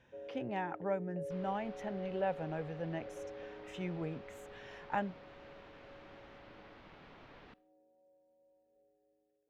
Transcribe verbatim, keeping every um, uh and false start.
Looking at Romans nine, ten and eleven over the next few weeks, and